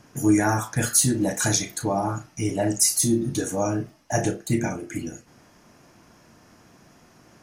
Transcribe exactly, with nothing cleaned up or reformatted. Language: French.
Le brouillard perturbe la trajectoire et l'altitude de vol adoptée par le pilote.